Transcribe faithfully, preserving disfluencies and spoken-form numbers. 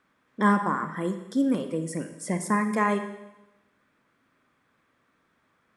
亞爸喺堅尼地城石山街